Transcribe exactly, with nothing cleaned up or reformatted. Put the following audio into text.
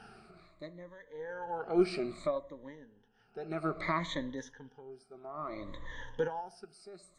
that never air or ocean felt the wind, that never passion discomposed the mind, but all subsists